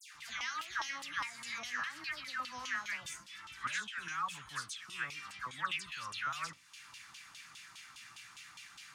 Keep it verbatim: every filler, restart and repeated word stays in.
Now someone has an unforgivable memory. Register now before it's too late. For more details, dial